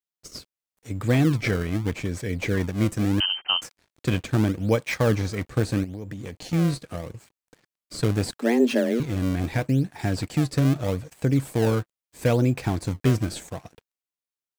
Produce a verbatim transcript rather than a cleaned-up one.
a grand jury, which is a jury that meets in the United States to determine what charges a person will be accused of. So this grand jury in Manhattan has accused him of thirty-four felony counts of business fraud.